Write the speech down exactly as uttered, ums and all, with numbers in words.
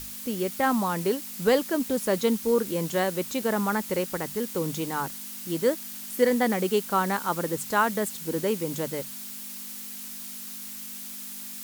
இரண்டாயிரத்தி எட்டாம் ஆண்டில் வெல்கம் டு சஜ்ஜன்பூர் என்ற வெற்றிகரமான திரைப்படத்தில் தோன்றினார், இது சிறந்த நடிகைக்கான அவரது ஸ்டார்டஸ்ட் விருதை வென்றது.